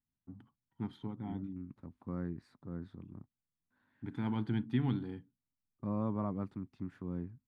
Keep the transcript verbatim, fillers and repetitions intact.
في نفس الوقت عادي. مم. طب كويس كويس والله. بتلعب التيمت تيم ولا ايه؟ اه بلعب التيمت تيم شوية.